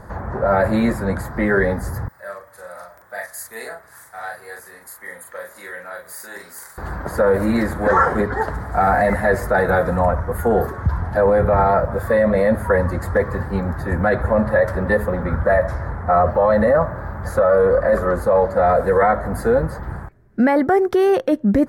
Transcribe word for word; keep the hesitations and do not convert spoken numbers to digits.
Uh, he is an experienced outback skier. Uh, he has experience both here and overseas. So he is well equipped uh, and has stayed overnight before. However, the family and friends expected him to make contact and definitely be back uh, by now. So as a result, uh, there are concerns. Melbourne के एक भित्त